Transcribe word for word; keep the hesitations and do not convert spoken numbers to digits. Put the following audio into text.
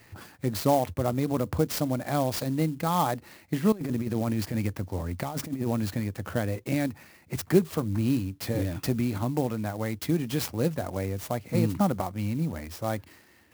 exalt, but I'm able to put someone else, and then God is really going to be the one who's going to get the glory. God's going to be the one who's going to get the credit. And it's good for me to, yeah. to be humbled in that way too, to just live that way. It's like, hey, mm. it's not about me anyways. Like,